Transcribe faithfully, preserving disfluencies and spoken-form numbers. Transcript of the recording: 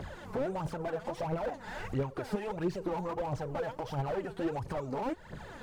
Podemos hacer varias cosas a la vez. Y aunque soy hombre y dice que los hombres pueden hacer varias cosas a la vez, yo estoy demostrando hoy